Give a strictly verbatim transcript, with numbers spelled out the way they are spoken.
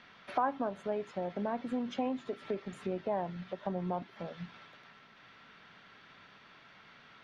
Five months later, the magazine changed its frequency again, becoming monthly.